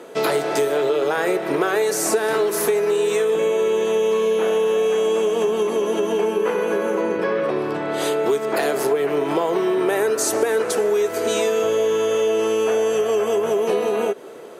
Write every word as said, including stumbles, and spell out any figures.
I delight myself in you. With every moment spent with you.